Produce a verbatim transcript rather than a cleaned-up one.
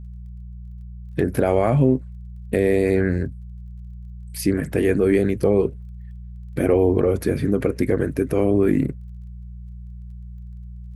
El trabajo, eh, sí me está yendo bien y todo, pero bro, estoy haciendo prácticamente todo y